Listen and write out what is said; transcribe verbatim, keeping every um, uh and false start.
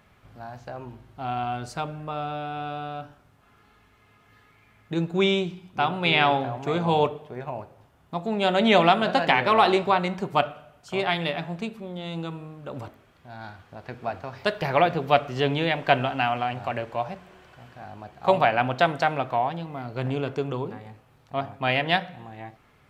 Lá sâm. À, sâm uh, đương quy, táo đương mèo, táo chuối mèo, hột. Chuối hột. Nó cũng nhờ nó nhiều lắm, là tất cả các loại liên quan đến thực vật. Chứ oh. anh lại anh không thích ngâm động vật. À, là thực vật thôi. Tất cả các loại thực vật thì dường như em cần loại nào là anh à. có đều có hết. Có cả mật ong. Không phải là một trăm phần trăm là có nhưng mà gần như là tương đối. Này, thôi, à. mời em nhé. Mời anh.